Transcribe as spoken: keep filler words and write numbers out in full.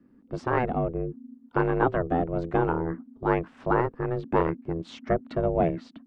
Beside Odin, on another bed, was Gunnar, lying flat on his back and stripped to the waist.